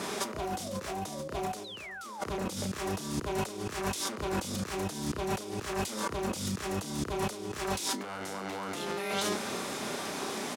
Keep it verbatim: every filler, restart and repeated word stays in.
nine one one